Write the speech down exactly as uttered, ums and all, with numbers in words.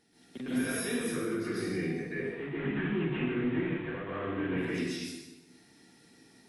In assenza del Presidente, è difficile che la parola delle felici.